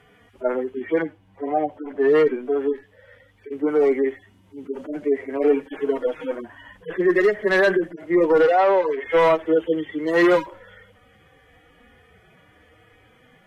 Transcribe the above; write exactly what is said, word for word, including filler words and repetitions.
Las instituciones formamos parte de él, entonces entiendo de que es importante generar el espacio de la persona. La Secretaría General del Partido Colorado, yo hace dos años y medio